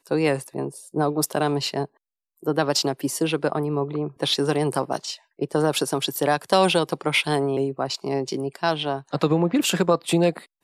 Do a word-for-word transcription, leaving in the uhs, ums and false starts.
to jest, więc na ogół staramy się dodawać napisy, żeby oni mogli też się zorientować. I to zawsze są wszyscy redaktorzy o to proszeni i właśnie dziennikarze. A to był mój pierwszy chyba odcinek,